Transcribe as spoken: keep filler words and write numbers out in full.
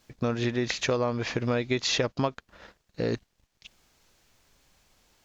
teknolojiyle ilişki olan bir firmaya geçiş yapmak e,